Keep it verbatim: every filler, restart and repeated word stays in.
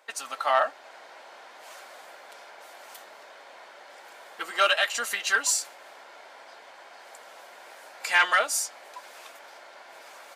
of the car. If we go to extra features, cameras,